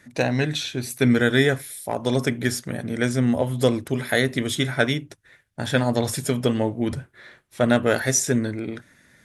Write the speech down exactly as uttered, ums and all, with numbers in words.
بتعملش استمرارية في عضلات الجسم، يعني لازم أفضل طول حياتي بشيل حديد عشان عضلاتي تفضل موجودة. فأنا بحس إن